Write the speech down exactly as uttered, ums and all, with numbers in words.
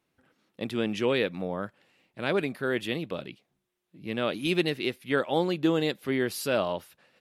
and to enjoy it more. And I would encourage anybody, you know, even if, if you're only doing it for yourself,